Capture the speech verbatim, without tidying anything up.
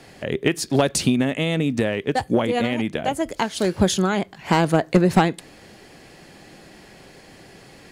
It's Latina Annie Day. It's that, White yeah, Annie Day. That's actually a question I have. Uh, if I